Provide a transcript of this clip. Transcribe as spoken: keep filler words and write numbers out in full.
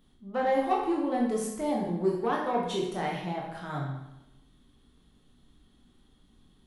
But I hope you will understand with what object I have come.